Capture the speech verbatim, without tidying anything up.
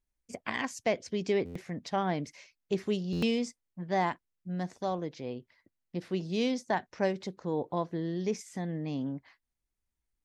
aspects we do at different times, if we use that mythology, if we use that protocol of listening